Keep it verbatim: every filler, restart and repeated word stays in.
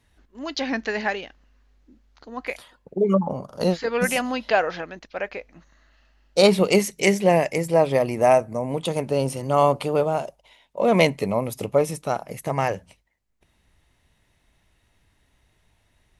mucha gente dejaría. Como que Uno, se volvería es, muy caro realmente. ¿Para qué? eso es, es la, es la realidad, ¿no? Mucha gente dice, no, qué hueva. Obviamente, ¿no? Nuestro país está, está mal.